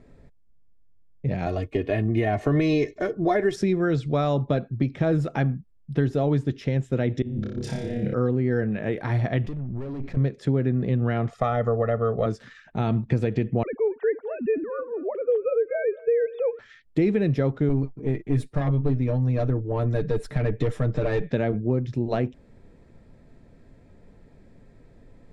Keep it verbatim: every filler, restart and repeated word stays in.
Yeah, I like it. And yeah, for me, uh, wide receiver as well. But because I'm, there's always the chance that I didn't go tight end earlier, and I, I, I didn't really commit to it in, in round five or whatever it was, um, because I did want to go Drake London or one of those other guys there. So David Njoku is probably the only other one that, that's kind of different that I that I would like